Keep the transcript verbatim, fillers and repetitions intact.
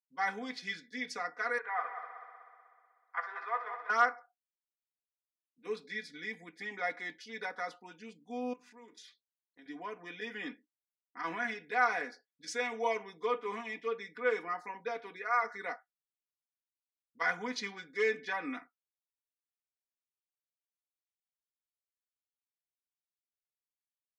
by which his deeds are carried out. As a result of that, those deeds live with him like a tree that has produced good fruits in the world we live in. And when he dies, the same word will go to him into the grave, and from there to the Akhirah, by which he will gain Jannah.